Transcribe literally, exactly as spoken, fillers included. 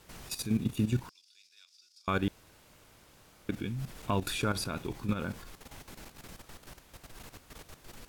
Üniversitesi'nin ikinci kurultayında yaptığı tarihi gün altışar saat okunarak